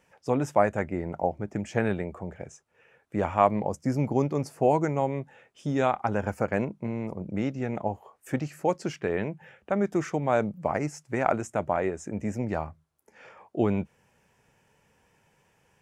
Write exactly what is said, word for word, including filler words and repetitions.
soll es weitergehen, auch mit dem Channeling-Kongress. Wir haben aus diesem Grund uns vorgenommen, hier alle Referenten und Medien auch für dich vorzustellen, damit du schon mal weißt, wer alles dabei ist in diesem Jahr. Und